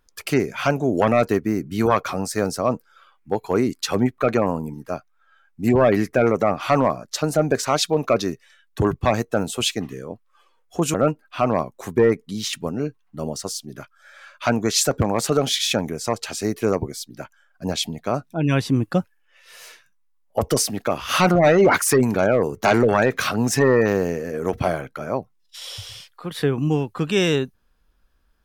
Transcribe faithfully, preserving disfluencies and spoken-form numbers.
특히 한국 원화 대비 미화 강세 현상은 뭐 거의 점입가경입니다. 미화 일 달러당 한화 천삼백사십 원까지 돌파했다는 소식인데요. 호주는 한화 구백이십 원을 넘어섰습니다. 한국의 시사평론가 서정식 씨 연결해서 자세히 들여다보겠습니다. 안녕하십니까? 안녕하십니까? 어떻습니까? 한화의 약세인가요? 달러화의 강세로 봐야 할까요? 글쎄요. 뭐 그게